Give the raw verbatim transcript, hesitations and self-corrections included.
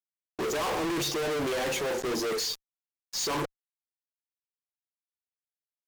without understanding the actual physics, some